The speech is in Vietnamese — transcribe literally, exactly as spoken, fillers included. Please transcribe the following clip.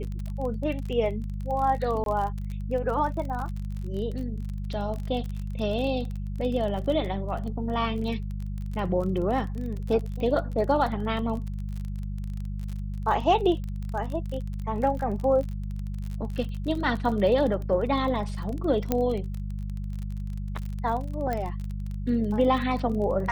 hùn thêm tiền mua đồ à, nhiều đồ hơn cho nó nhỉ. Ừ. Rồi ok. Thế bây giờ là quyết định là gọi thêm con Lan nha. Là bốn đứa à? Ừ, Thế thế có, thế có gọi thằng Nam không? gọi hết đi, gọi hết đi, càng đông càng vui. Ok. Nhưng mà phòng đấy ở được tối đa là sáu người thôi. Sáu người à? Ừ, Ờ, villa hai phòng ngủ ở